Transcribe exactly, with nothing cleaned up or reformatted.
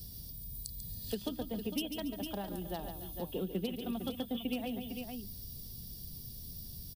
في السلطة التنفيذية تم إقرار الوزارة وكذلك من السلطة التشريعية.